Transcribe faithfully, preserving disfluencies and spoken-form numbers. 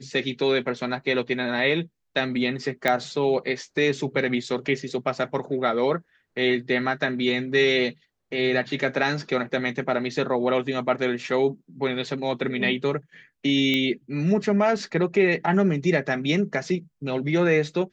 séquito de personas que lo tienen a él. También, si es caso, este supervisor que se hizo pasar por jugador. El tema también de eh, la chica trans, que honestamente para mí se robó la última parte del show, poniéndose en modo Terminator. Y mucho más, creo que, ah, no, mentira, también casi me olvido de esto,